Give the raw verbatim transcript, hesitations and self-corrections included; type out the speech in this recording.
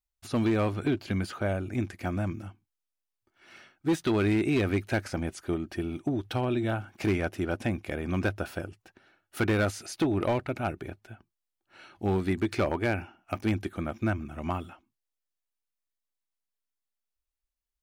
som vi av utrymmesskäl inte kan nämna. Vi står i evig tacksamhetsskuld till otaliga kreativa tänkare inom detta fält för deras storartade arbete, och vi beklagar att vi inte kunnat nämna dem alla.